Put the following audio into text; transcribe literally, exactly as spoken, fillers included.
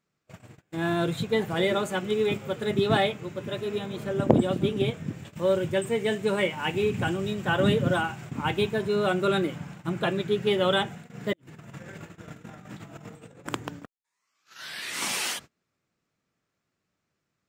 ऋषिकेश भालेराव साहब ने भी एक पत्र दिया है, वो पत्र के भी हम इंशाल्लाह को जवाब देंगे और जल्द से जल्द जो है आगे कानूनी कार्रवाई और आगे का जो आंदोलन है हम कमेटी के दौरान